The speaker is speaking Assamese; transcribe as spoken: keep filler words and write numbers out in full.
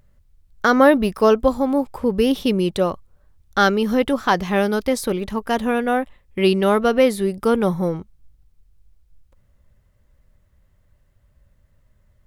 আমাৰ বিকল্পসমূহ খুবেই সীমিত! আমি হয়তো সাধাৰণতে চলি থকা ধৰণৰ ঋণৰ বাবে যোগ্য নহ'ম।